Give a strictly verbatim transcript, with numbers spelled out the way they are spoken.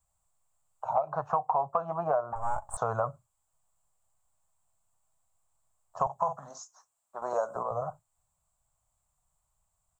Kanka çok kolpa gibi geldi mi söylem? Çok popülist gibi geldi bana.